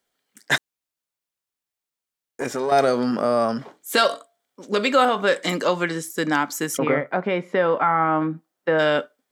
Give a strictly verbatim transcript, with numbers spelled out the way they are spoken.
There's a lot of them. Um, so let me go over and over the synopsis here. Okay, okay so um, the